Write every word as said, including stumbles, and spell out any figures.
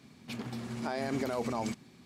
I am going to open all